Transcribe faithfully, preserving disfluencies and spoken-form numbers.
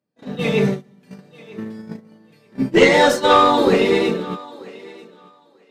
There's no way.